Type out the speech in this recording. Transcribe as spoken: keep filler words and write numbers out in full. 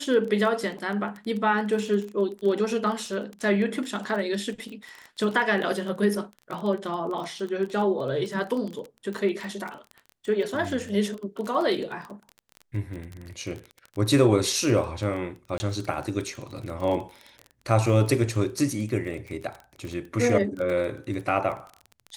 是比较简单吧，一般就是我我就是当时在 YouTube 上看了一个视频，就大概了解了规则，然后找老师就是教我了一下动作，就可以开始打了，就也算是学习成本不高的一个爱好。嗯哼嗯，是我记得我的室友好像好像是打这个球的，然后他说这个球自己一个人也可以打，就是不需要一对，个一个搭档。